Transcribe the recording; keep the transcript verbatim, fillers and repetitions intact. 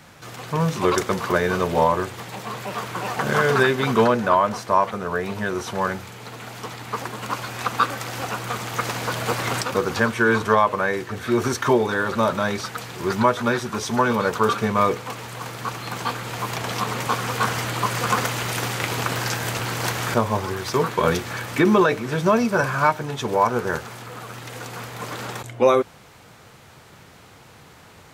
Let's look at them playing in the water. There, they've been going non-stop in the rain here this morning. But the temperature is dropping. I can feel this cold air. It's not nice. It was much nicer this morning when I first came out. Oh, they're so funny. Give them a, like, there's not even a half an inch of water there. Well, I was